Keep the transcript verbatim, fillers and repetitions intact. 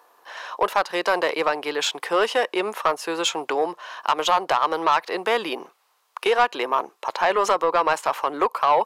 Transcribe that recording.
und Vertretern der evangelischen Kirche im französischen Dom am Gendarmenmarkt in Berlin. Gerald Lehmann, parteiloser Bürgermeister von Luckau,